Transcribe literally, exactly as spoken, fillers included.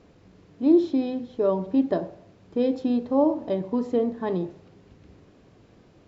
Lee Shih Shiong Peter Tay Chee Toh and Hussein Haniff